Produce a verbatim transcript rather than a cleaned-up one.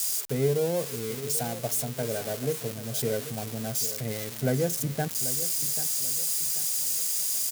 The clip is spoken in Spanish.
pero eh, está bastante agradable. Podemos ir a como algunas eh, playas y tan playas y tan playas